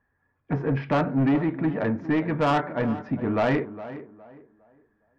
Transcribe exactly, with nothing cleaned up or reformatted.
Es entstanden lediglich ein Sägewerk, eine Ziegelei